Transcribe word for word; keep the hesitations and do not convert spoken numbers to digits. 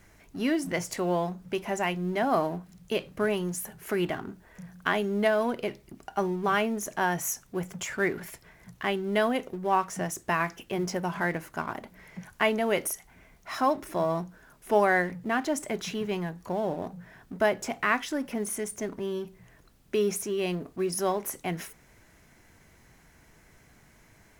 use this tool because I know it brings freedom. I know it aligns us with truth. I know it walks us back into the heart of God. I know it's helpful for not just achieving a goal, but to actually consistently be seeing results and